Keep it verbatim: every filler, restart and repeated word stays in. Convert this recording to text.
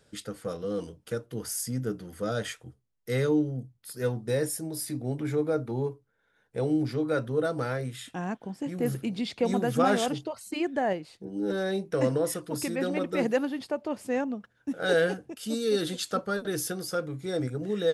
está falando que a torcida do Vasco é o, é o décimo segundo jogador. É um jogador a mais. Ah, com E o, certeza. E diz que é e uma o das maiores Vasco. torcidas, É, então, a nossa porque torcida é mesmo uma ele da. perdendo, a gente está torcendo. É, que a gente tá parecendo, sabe o quê, amiga? Mulher